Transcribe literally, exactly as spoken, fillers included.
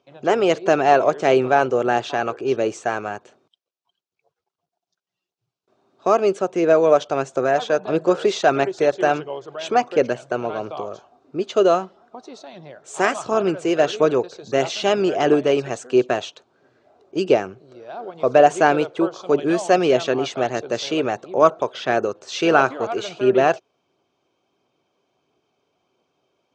Nem értem el atyáim vándorlásának évei számát. harminchat éve olvastam ezt a verset, amikor frissen megtértem, és megkérdeztem magamtól. Micsoda? száz harminc éves vagyok, de semmi elődeimhez képest. Igen, ha beleszámítjuk, hogy ő személyesen ismerhette Sémet, Arpaksádot, Sélákot és Hébert,